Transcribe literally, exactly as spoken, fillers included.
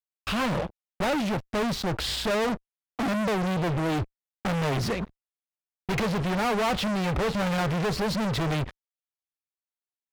Kyle, why does your face look so unbelievably amazing? Because if you're not watching me in person right now, if you're just listening to me,